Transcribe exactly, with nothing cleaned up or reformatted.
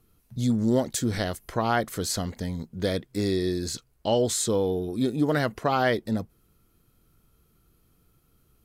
you want to have pride for something that is also, you, you want to have pride in a